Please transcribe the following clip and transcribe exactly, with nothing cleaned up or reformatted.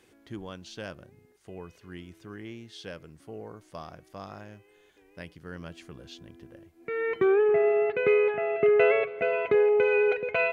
two one seven, four three three, seven four five five. Thank you very much for listening today.